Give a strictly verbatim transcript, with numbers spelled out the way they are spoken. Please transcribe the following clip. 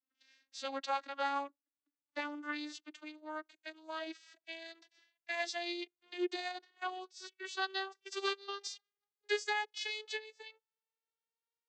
So we're talking about boundaries between work and life, and as a new dad, how old is your son now? He's eleven months. Does that change anything?